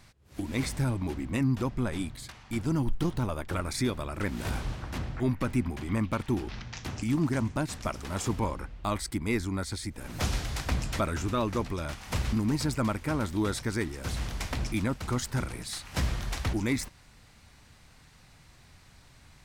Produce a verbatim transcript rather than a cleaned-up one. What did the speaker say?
Uneix-te al moviment Doble X i dona-ho tot a la declaració de la renda. Un petit moviment per tu i un gran pas per donar suport als qui més ho necessiten. Per ajudar al doble, només has de marcar les dues caselles i no et costa res. Uneix